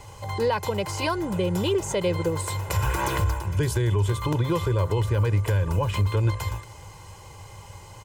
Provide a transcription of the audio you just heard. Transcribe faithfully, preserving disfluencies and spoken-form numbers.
La conexión de mil cerebros. Desde los estudios de La Voz de América en Washington,